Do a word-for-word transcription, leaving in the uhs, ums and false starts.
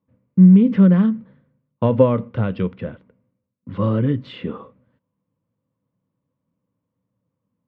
میتونم؟ هاوارد تعجب کرد. وارد شو.